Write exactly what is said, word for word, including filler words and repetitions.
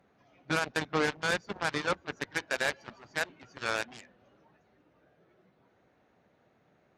Durante el gobierno de su marido fue secretaria de Acción Social y Ciudadanía.